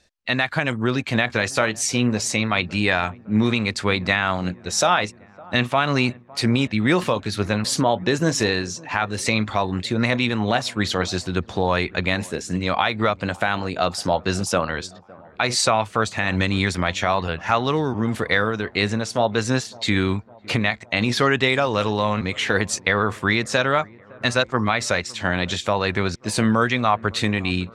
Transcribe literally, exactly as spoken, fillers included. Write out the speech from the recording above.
And that kind of really connected. I started seeing the same idea moving its way down the size. And finally, to me, the real focus within small businesses have the same problem too, and they have even less resources to deploy against this. And, you know, I grew up in a family of small business owners. I saw firsthand many years of my childhood how little room for error there is in a small business to connect any sort of data, let alone make sure it's error-free, et cetera. And so that for my sight's turn, I just felt like there was this emerging opportunity